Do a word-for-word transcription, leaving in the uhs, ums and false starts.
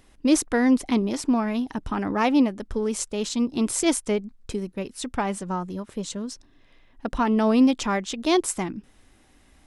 Miss Burns and Miss Morey, upon arriving at the police station, insisted, to the great surprise of all the officials, upon knowing the charge against them.